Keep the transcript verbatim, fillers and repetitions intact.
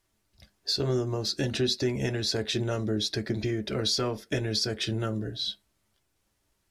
Some of the most interesting intersection numbers to compute are self-intersection numbers.